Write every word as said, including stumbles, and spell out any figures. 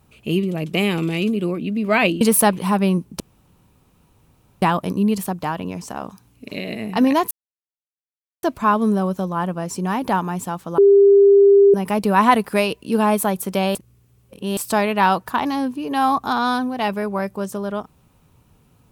And you be like, damn, man, you need to work. You be right. You just stop having doubt, and you need to stop doubting yourself. Yeah. I mean, that's the problem, though, with a lot of us. You know, I doubt myself a lot. Like, I do. I had a great, you guys, like, today, it started out kind of, you know, uh, whatever. Work was a little